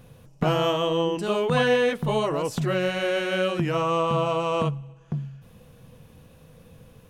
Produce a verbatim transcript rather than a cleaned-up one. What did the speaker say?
Bound away for Australia.